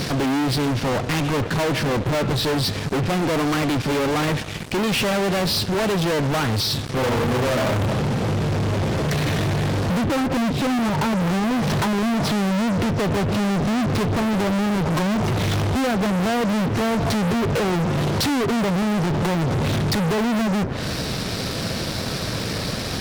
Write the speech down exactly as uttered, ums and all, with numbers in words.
can be using for agricultural purposes. We thank God Almighty for your life. Can you share with us what is your advice for the world? Before continuing our advice, I want to use this opportunity to thank the man of God who has allowed himself to be a tool in the hands of God to deliver the